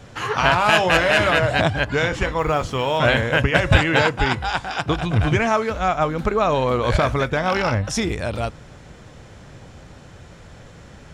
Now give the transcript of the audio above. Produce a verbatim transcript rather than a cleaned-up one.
Ah, bueno. Yo decía con razón. Eh, V I P, V I P. ¿Tú, tú, tú tienes avión, avión privado? O sea, ¿fletean aviones? Sí, al rato.